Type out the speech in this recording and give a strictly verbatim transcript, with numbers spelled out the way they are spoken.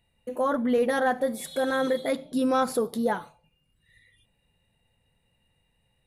एक और ब्लेडर आता है जिसका नाम रहता है किमा सोकिया।